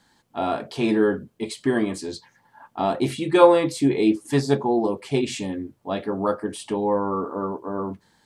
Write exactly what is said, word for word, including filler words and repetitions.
uh, catered experiences. Uh, if you go into a physical location like a record store or, or